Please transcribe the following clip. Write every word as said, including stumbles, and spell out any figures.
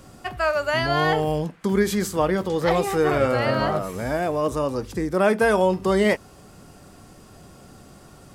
ありがとうございます。もう本当嬉しいです。ありがとうございます。ありがとうございます、ね、わざわざ来ていただいたよ本当に。